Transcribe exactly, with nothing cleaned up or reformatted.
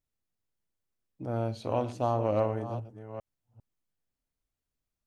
ده سؤال صعب أوي ده.